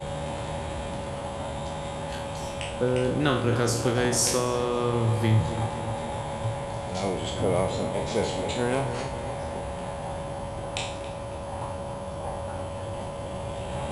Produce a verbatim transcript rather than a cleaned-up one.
Uh, não, por acaso paguei só vinte. Now we'll just cut off some excess material.